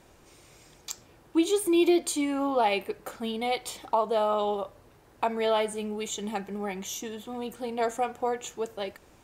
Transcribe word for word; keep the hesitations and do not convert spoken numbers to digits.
We just needed to like clean it, although I'm realizing we shouldn't have been wearing shoes when we cleaned our front porch with like